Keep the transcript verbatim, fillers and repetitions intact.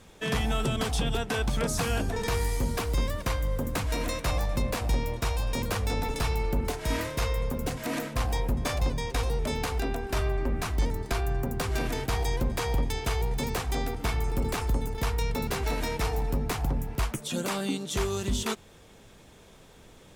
این آدم چقدر دپرسه. چرا اینجوری شد